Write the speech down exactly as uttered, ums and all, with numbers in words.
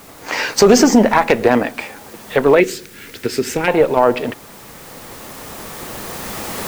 So this isn't academic. It relates to the society at large and